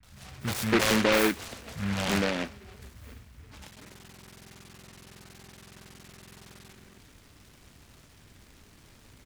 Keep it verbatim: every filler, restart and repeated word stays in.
Fishing boat? No. No.